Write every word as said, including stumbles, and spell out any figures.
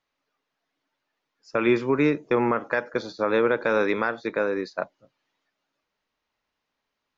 Salisbury té un mercat que se celebra cada dimarts i cada dissabte.